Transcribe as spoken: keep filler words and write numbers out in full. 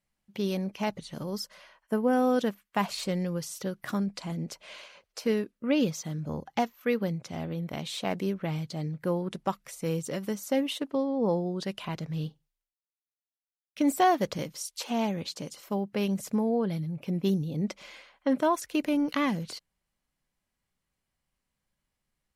European capitals, the world of fashion was still content to reassemble every winter in their shabby red and gold boxes of the sociable old academy. Conservatives cherished it for being small and inconvenient, and thus keeping out